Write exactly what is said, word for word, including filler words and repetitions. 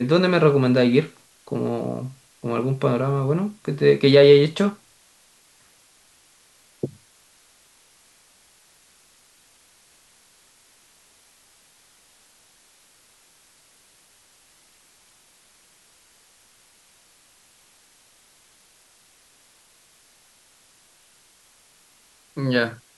¿Dónde me recomendáis ir? Como, como algún panorama bueno que, te, que ya hayáis hecho. Ya.